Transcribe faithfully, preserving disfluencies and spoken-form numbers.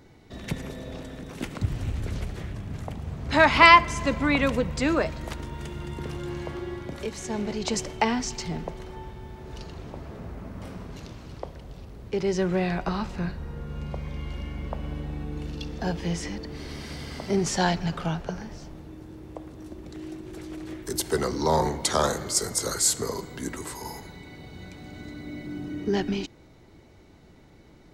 Perhaps the breeder would do it. If somebody just asked him. It is a rare offer. A visit inside Necropolis. It's been a long time since I smelled beautiful. Let me